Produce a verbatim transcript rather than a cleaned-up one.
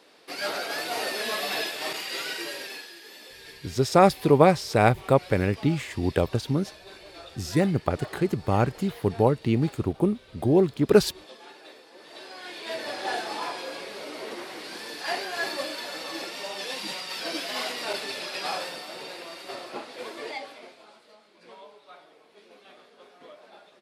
زٕ ساس تُرٛواہ سیف کپ پینالٹی شوٹ آوٹس منٛز زیننہٕ پتہٕ کھٔتۍ بھارتی فٹ بال ٹیمٕکۍ رکن گول کیپرس